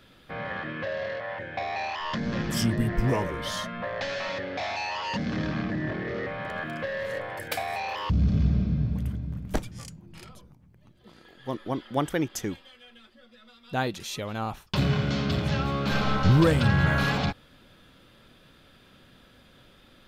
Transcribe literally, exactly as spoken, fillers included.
Zuby Brothers. One, one, one twenty-two. Now you're just showing off. Rain Man.